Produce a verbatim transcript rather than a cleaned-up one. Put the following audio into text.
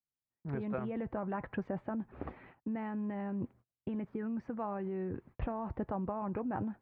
Det är ju en del av läkprocessen. Men eh, enligt Jung så var ju pratet om barndomen